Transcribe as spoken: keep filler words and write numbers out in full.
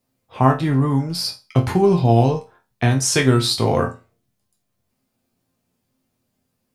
Hardy Rooms, a pool hall and cigar store.